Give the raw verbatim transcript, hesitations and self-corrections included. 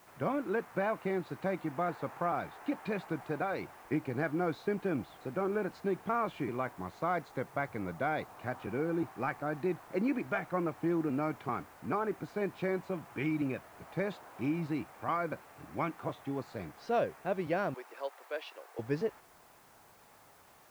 Don't let bowel cancer take you by surprise. Get tested today. It can have no symptoms, so don't let it sneak past you like my sidestep back in the day. Catch it early, like I did, and you'll be back on the field in no time. ninety percent chance of beating it. The test, easy, private, and won't cost you a cent. So, have a yarn with your health professional or visit